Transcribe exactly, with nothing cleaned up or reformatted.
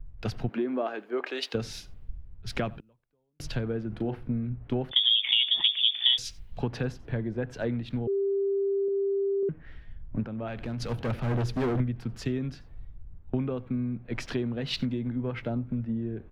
das Problem war halt wirklich, dass es gab Lockdowns, teilweise durften, durften Protest per Gesetz eigentlich nur und dann war halt ganz oft der Fall, dass wir irgendwie zu zehnt hunderten extrem Rechten gegenüberstanden, die